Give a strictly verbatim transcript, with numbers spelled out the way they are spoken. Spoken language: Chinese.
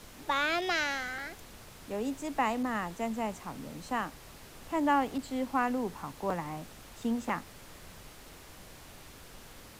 白马。有一只白马站在草原上，看到一只花鹿跑过来，心想：